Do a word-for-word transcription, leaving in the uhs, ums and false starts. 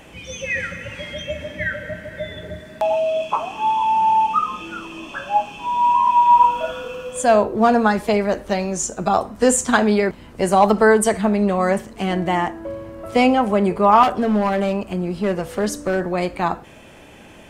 So one of my favorite things about this time of year is all the birds are coming north, and that thing of when you go out in the morning and you hear the first bird wake up.